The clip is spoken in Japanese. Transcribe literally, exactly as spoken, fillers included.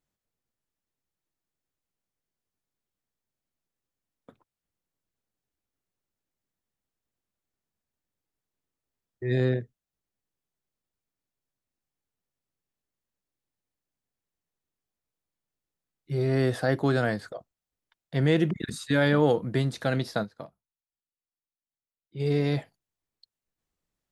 ええ。ええ、最高じゃないですか。エムエルビー の試合をベンチから見てたんですか？ええ。